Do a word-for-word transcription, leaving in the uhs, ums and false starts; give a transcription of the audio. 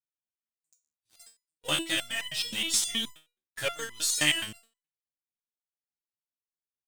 One can imagine these two covered with sand.